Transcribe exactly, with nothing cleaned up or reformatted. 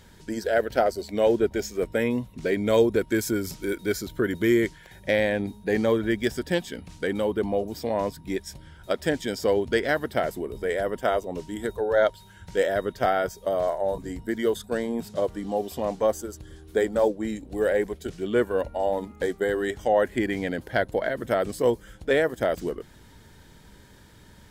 These advertisers know that this is a thing. They know that this is this is pretty big, and they know that it gets attention. They know that mobile salons gets attention, so they advertise with us. They advertise on the vehicle wraps. They advertise uh, on the video screens of the mobile salon buses. They know we we're able to deliver on a very hard-hitting and impactful advertising, so they advertise with us.